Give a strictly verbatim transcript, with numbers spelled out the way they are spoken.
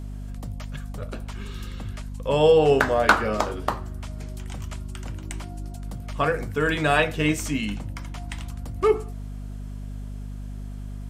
Oh my god. one thirty-nine K C. Woo.